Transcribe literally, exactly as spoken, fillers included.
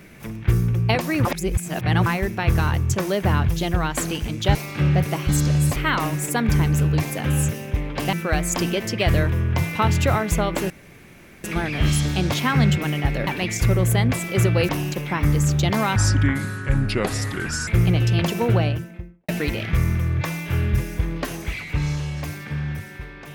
Every representative and hired by God to live out generosity and justice, but the how sometimes eludes us. That for us to get together, posture ourselves as learners, and challenge one another. That makes total sense is a way to practice generosity and justice in a tangible way every day.